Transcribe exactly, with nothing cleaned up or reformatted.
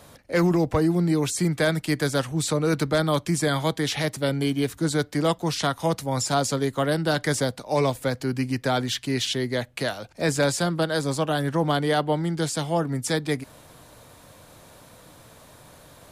Európai Uniós szinten kétezer-huszonötben a tizenhat és hetvennégy év közötti lakosság hatvan százaléka rendelkezett alapvető digitális készségekkel. Ezzel szemben ez az arány Romániában mindössze harmincegy